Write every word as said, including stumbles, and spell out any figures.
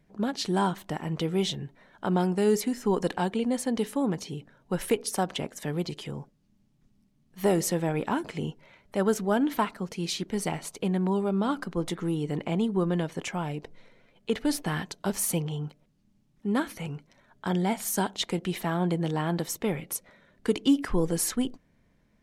much laughter and derision among those who thought that ugliness and deformity were fit subjects for ridicule. Though so very ugly, there was one faculty she possessed in a more remarkable degree than any woman of the tribe. It was that of singing. Nothing, unless such could be found in the land of spirits, could equal the sweet